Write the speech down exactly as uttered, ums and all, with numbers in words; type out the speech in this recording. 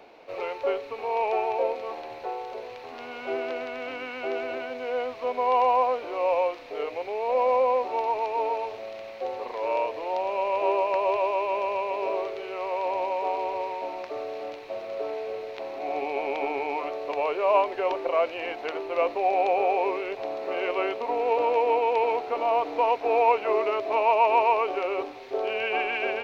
Ангел-хранитель святой, милый друг, над тобою летает и